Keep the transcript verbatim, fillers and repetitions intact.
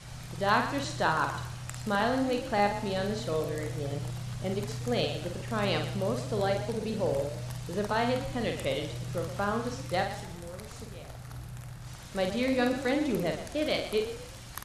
The doctor stopped, smilingly clapped me on the shoulder again, and explained with a triumph most delightful to behold, as if I had penetrated to the profoundest depths of mortal sagacity. My dear young friend, you have hit it. It